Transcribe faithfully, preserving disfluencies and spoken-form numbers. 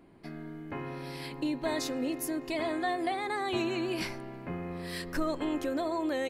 居場所見つけられない根拠のない